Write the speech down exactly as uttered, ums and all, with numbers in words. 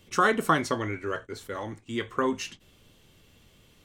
tried to find someone to direct this film. He approached